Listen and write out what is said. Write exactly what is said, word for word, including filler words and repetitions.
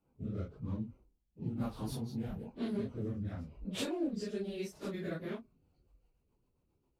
że tak, no, nadchodzą zmiany, mhm. zmiany. Czemu widzę, że nie jest to biografia?